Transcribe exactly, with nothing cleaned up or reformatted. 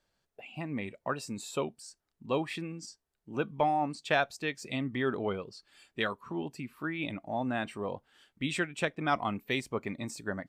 handmade artisan soaps, lotions, lip balms, chapsticks, and beard oils. They are cruelty-free and all natural. Be sure to check them out on Facebook and Instagram at